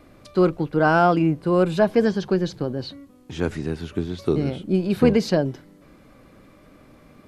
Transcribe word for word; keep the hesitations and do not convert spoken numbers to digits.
Gestor cultural, editor, já fez essas coisas todas? Já fiz essas coisas todas. É. E, e foi Sim. deixando?